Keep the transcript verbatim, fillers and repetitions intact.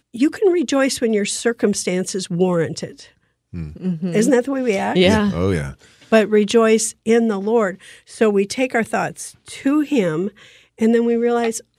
you can rejoice when your circumstances warrant it. Mm-hmm. Isn't that the way we act? Yeah. yeah. Oh, yeah. But rejoice in the Lord. So we take our thoughts to Him, and then we realize,